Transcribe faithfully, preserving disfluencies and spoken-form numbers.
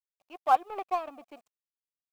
பல் முளைக்க ஆரம்பிச்சிருச்சு.